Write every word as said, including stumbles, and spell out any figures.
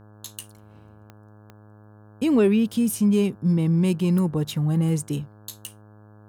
Ị nwere ike itinye mmemme gị n'ụbọchị Wenesde.